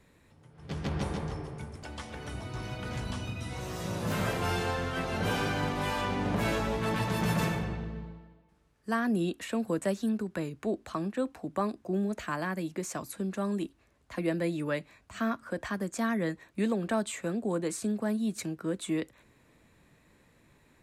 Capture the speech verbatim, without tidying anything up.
拉尼生活在印度北部旁遮普邦古姆塔拉的一个小村庄里。他原本以为他和他的家人与笼罩全国的新冠疫情隔绝，